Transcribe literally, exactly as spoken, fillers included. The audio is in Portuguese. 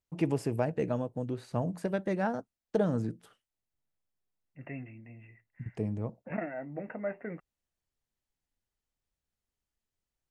Porque você vai pegar uma condução que você vai pegar trânsito, Entendi, entendi. entendeu? É bom que é mais tranquilo.